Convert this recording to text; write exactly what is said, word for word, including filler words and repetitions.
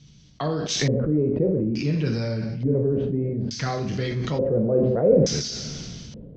arts and creativity into the universities, College of Agriculture and Life Sciences.